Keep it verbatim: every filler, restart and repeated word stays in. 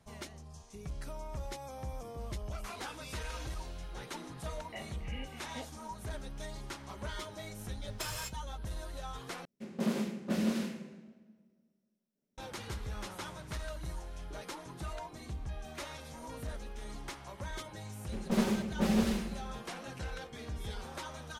He called. I'ma tell you like who told me. Cash rules everything around me. Send your dollar dollar bill, y'all. I'ma tell you like who told me. Cash rules everything around me. Send your dollar dollar bill, y'all.